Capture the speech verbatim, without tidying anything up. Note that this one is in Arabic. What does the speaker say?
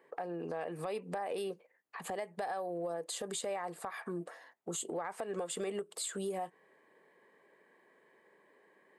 الفايب بقى ايه، حفلات بقى وتشربي شاي على الفحم وعارفه المارشميلو بتشويها.